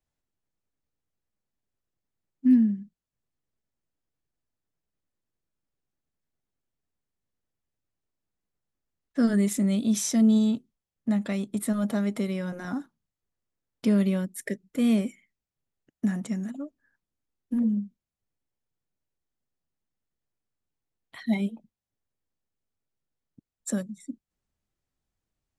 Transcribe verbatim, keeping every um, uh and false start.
うん。そうですね。一緒になんかい、いつも食べてるような料理を作って、なんて言うんだろう。うん。はい。そうです。